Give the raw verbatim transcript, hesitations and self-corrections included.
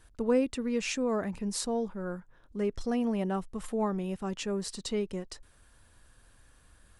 The way to reassure and console her lay plainly enough before me if I chose to take it.